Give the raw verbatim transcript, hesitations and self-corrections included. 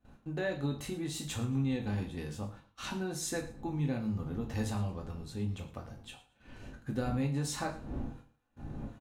근데 그 티비씨 젊은이의 가요제에서 하늘색 꿈이라는 노래로 대상을 받으면서 인정받았죠. 그 다음에 이제 사,